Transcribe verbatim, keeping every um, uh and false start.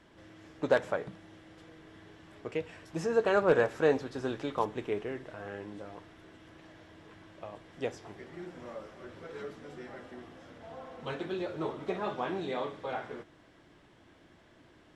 to that file. Okay, this is a kind of a reference which is a little complicated, and uh, uh, yes. Okay. Use uh, multiple layouts in the same activity. Multiple layout? No, you can have one layout per activity.